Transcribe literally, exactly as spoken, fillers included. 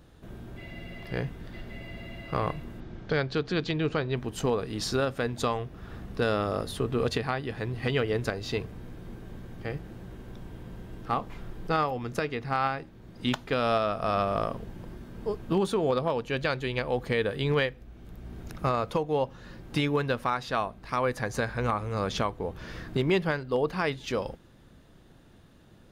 OK， 好，对，就这个进度算已经不错了，以十二分钟的速度，而且它也很很有延展性。OK， 好，那我们再给它一个呃，如果是我的话，我觉得这样就应该 OK 了，因为呃，透过低温的发酵，它会产生很好很好的效果。你面团揉太久，